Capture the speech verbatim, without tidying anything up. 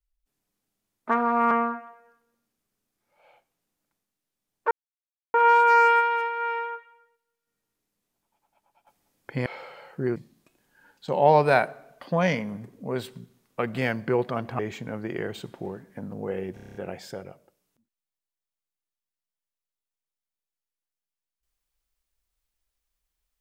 So all of that playing was, again, built on top of the air support in the way that I set up.